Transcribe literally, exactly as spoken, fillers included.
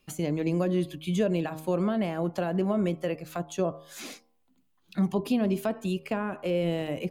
nel mio linguaggio di tutti i giorni la forma neutra, devo ammettere che faccio un pochino di fatica e, e